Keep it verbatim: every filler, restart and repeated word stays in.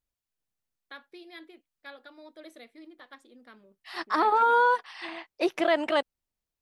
Tapi ini nanti kalau kamu tulis review ini tak kasihin kamu. Nah, Ah, ih keren keren.